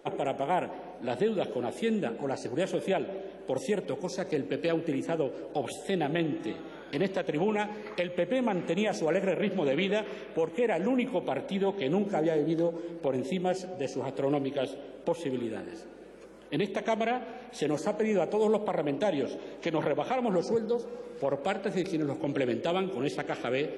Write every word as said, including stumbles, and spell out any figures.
para pagar las deudas con Hacienda o la Seguridad Social, por cierto, cosa que el P P ha utilizado obscenamente en esta tribuna, el P P mantenía su alegre ritmo de vida porque era el único partido que nunca había vivido por encima de sus astronómicas posibilidades. En esta Cámara se nos ha pedido a todos los parlamentarios que nos rebajáramos los sueldos por parte de quienes los complementaban con esa caja B